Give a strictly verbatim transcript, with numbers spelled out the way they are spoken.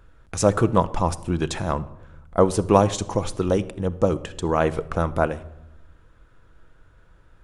As I could not pass through the town, I was obliged to cross the lake in a boat to arrive at Plainpalais.